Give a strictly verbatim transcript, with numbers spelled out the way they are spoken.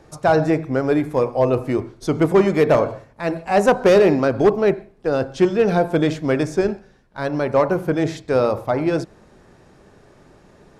nostalgic memory for all of you. So before you get out, and as a parent, my both my uh, children have finished medicine, and my daughter finished uh, five years